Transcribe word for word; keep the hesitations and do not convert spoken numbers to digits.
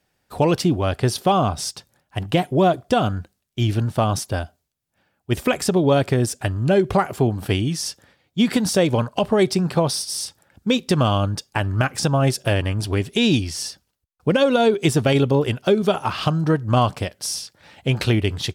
Quality workers fast and get work done even faster. With flexible workers and no platform fees, you can save on operating costs, meet demand, and maximise earnings with ease. Wonolo is available in over one hundred markets, including Chicago,